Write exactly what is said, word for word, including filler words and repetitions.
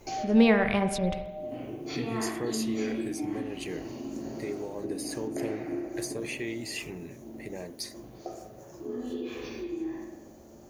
The mirror answered. In his first year as manager, they won the Southern Association pennant.